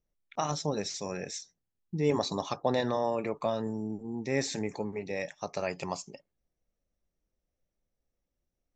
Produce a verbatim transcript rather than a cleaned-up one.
ああ、そうです、そうです。で、今その箱根の旅館で住み込みで働いてますね。